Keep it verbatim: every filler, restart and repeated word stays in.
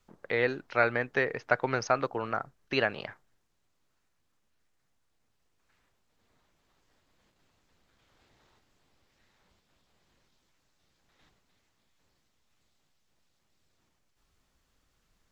Él realmente está comenzando con una tiranía.